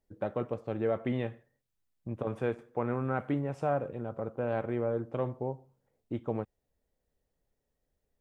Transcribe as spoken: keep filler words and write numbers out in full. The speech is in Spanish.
el taco al pastor lleva piña. Entonces ponen una piña asar en la parte de arriba del trompo y como